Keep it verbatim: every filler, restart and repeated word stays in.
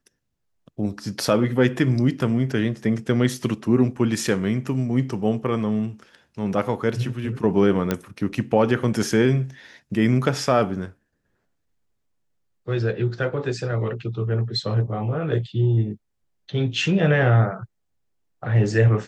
Porque tu sabe que vai ter muita, muita gente, tem que ter uma estrutura, um policiamento muito bom para não, não dar qualquer tipo de Uhum. problema, né? Porque o que pode acontecer, ninguém nunca sabe, né? Pois é, e o que está acontecendo agora que eu estou vendo o pessoal reclamando é que quem tinha, né, a, a reserva